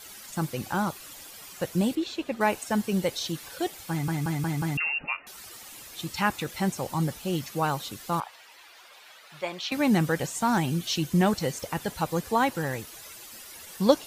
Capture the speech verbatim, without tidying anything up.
something up, but maybe she could write something that she could plan. plan, plan, plan. She tapped her pencil on the page while she thought. Then she remembered a sign she'd noticed at the public library. Look